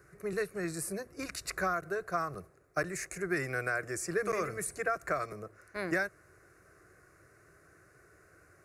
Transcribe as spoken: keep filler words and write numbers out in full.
Millet Meclisi'nin ilk çıkardığı kanun. Ali Şükrü Bey'in önergesiyle Veli Müskirat Kanunu. Hı. Yani